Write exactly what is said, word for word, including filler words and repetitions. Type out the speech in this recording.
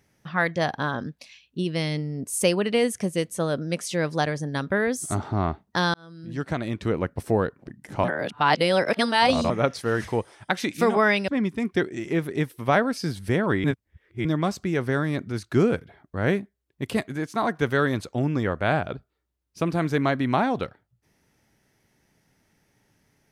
hard to um even say what it is because it's a mixture of letters and numbers. Uh-huh. Um, You're kind of into it like before it caught. Oh, that's very cool. Actually, for you know, worrying, it made me think that if if viruses vary, there must be a variant that's good, right? It can't. It's not like the variants only are bad. Sometimes they might be milder.